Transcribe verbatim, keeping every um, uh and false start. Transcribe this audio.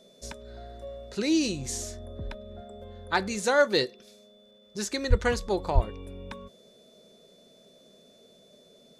Please. I deserve it. Just give me the principal card.